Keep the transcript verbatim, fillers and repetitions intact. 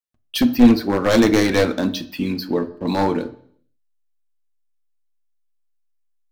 two teams were relegated and two teams were promoted.